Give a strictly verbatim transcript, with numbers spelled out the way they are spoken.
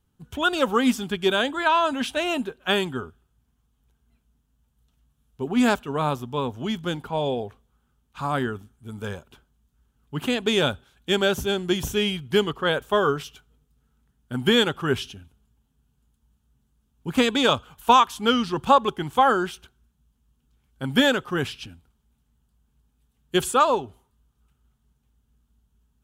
plenty of reason to get angry. I understand anger. But we have to rise above. We've been called higher than that. We can't be a M S N B C Democrat first and then a Christian. We can't be a Fox News Republican first and then a Christian. If so,